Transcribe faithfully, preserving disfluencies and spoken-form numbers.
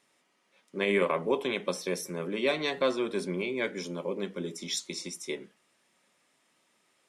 На ее работу непосредственное влияние оказывают изменения в международной политической системе.